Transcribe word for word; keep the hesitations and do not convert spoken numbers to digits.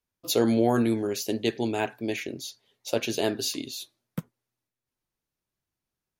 Consulates are more numerous than diplomatic missions, such as embassies.